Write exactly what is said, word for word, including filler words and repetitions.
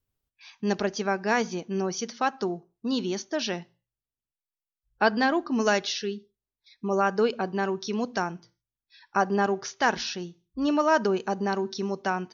На противогазе носит фату, невеста же. Однорук-младший, молодой однорукий мутант. Однорук-старший, немолодой однорукий мутант.